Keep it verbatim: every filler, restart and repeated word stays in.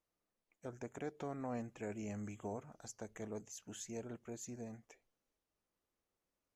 El decreto no entraría en vigor hasta que lo dispusiera el presidente.